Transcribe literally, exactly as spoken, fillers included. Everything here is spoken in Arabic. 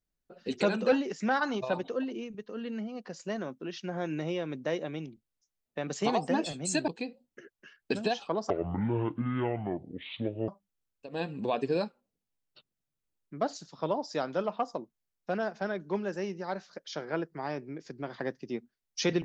الكلام ده. فبتقول لي اسمعني، اه. فبتقول لي ايه، بتقول لي ان هي كسلانه، ما بتقوليش انها ان هي متضايقه مني، فاهم؟ بس هي خلاص متضايقه ماشي، سيبها مني. كده ماشي ترتاح. خلاص. اعمل لها ايه يعني، ارقص لها؟ تمام، وبعد كده؟ بس فخلاص يعني ده اللي حصل. فانا فانا الجمله زي دي، عارف، شغلت معايا دم- في دماغي حاجات كتير. مش هي دي